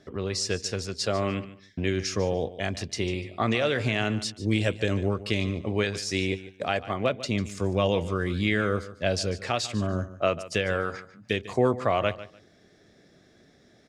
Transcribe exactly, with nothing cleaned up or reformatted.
It really sits as its own neutral entity. On the other hand, we have been working with the IPONWEB team for well over a year as a customer of their BitCore product.